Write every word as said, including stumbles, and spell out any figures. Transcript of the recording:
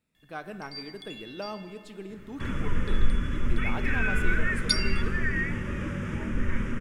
இதுக்காக நாங்க எடுத்த எல்லா முயற்சிகளையும் தூக்கி போட்டுட்டு இப்படி ராஜினாமா செய்யறேன்னு சொல்றீங்க.